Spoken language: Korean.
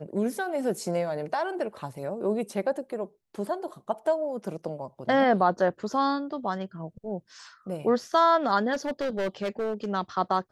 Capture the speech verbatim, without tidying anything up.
울산에서 지내요? 아니면 다른 데로 가세요? 여기 제가 듣기로 부산도 가깝다고 들었던 것 같거든요. 네, 맞아요. 부산도 많이 가고, 네. 울산 안에서도 뭐 계곡이나 바다